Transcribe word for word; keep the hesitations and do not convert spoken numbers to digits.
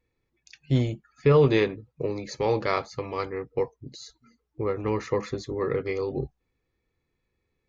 He filled in only small gaps of minor importance, where no sources were available.